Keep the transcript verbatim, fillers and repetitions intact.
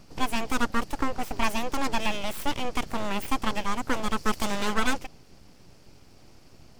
Presenta rapporti con cui si presentano delle ellisse interconnesse tra di loro quando il rapporto non è uguale.